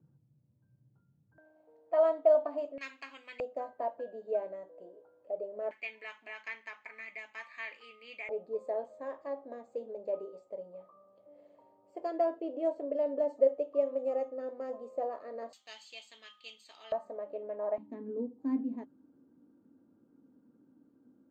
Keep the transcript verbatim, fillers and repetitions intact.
Telan pil pahit enam tahun menikah tapi dihianati. Gading Martin belak-belakan tak pernah dapat hal ini dari Giselle saat masih menjadi istrinya. Skandal video sembilan belas detik yang menyeret nama Giselle Anastasia semakin seolah semakin menorehkan luka di hati.